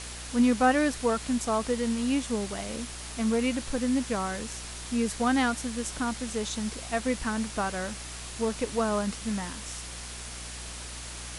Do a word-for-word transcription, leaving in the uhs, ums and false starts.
When your butter is worked and salted in the usual way, and ready to put in the jars, use one ounce of this composition to every pound of butter. Work it well into the mass.